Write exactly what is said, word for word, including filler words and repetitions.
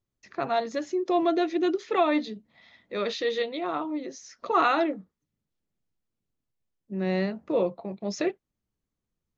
Psicanálise é sintoma da vida do Freud. Eu achei genial isso. Claro, né? Pô, com, com certeza.